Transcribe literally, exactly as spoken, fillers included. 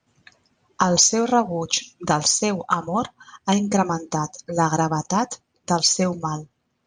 El seu rebuig del seu amor ha incrementat la gravetat del seu mal.